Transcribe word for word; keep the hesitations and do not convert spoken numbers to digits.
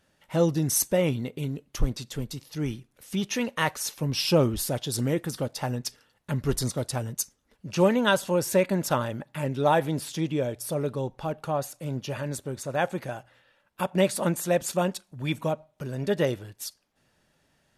held in Spain in twenty twenty-three, featuring acts from shows such as America's Got Talent and Britain's Got Talent. Joining us for a second time and live in studio at Solid Gold Podcast in Johannesburg, South Africa. Up next on Slabsvant, we've got Belinda Davids.